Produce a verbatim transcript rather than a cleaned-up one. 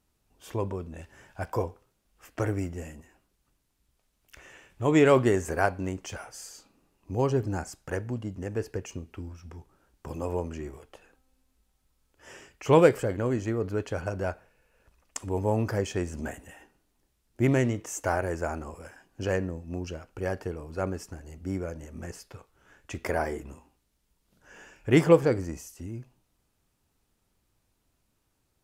slobodne, ako v prvý deň. Nový rok je zradný čas. Môže v nás prebudiť nebezpečnú túžbu po novom živote. Človek však nový život zväčša hľadá vo vonkajšej zmene. Vymeniť staré za nové. Ženu, muža, priateľov, zamestnanie, bývanie, mesto či krajinu. Rýchlo však zistí,